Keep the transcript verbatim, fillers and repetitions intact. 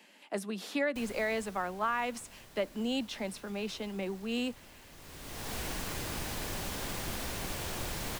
As we hear these areas of our lives that need transformation, may we